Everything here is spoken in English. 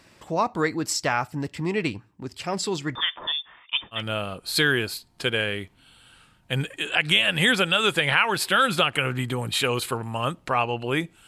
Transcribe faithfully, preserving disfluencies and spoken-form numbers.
cooperate with staff in the community, with councils. Re- On uh, Sirius today. And again, here's another thing. Howard Stern's not going to be doing shows for a month, probably.